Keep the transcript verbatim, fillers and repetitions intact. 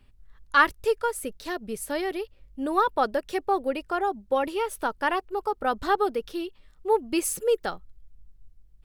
ଆର୍ଥିକ ଶିକ୍ଷା ବିଷୟରେ ନୂଆ ପଦକ୍ଷେପଗୁଡ଼ିକର ବଢ଼ିଆ ସକାରାତ୍ମକ ପ୍ରଭାବ ଦେଖି ମୁଁ ବିସ୍ମିତ।